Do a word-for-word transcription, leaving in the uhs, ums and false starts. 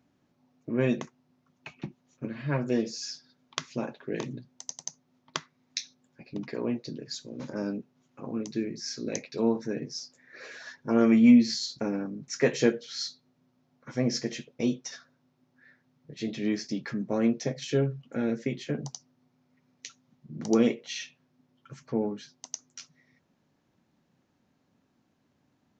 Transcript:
with when I have this flat grid, I can go into this one, and what I want to do is select all of this, and I'm going to use um, SketchUp's, I think it's SketchUp eight, which introduced the combined texture uh, feature, which of course